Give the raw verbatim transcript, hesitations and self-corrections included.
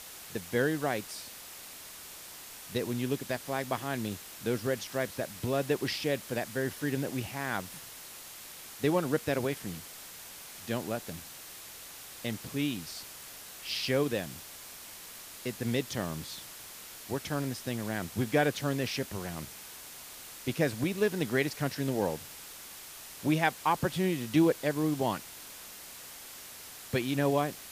the very rights that when you look at that flag behind me, those red stripes, that blood that was shed for that very freedom that we have, they want to rip that away from you. Don't let them. And please show them at the midterms, we're turning this thing around. We've got to turn this ship around because we live in the greatest country in the world. We have opportunity to do whatever we want. But you know what?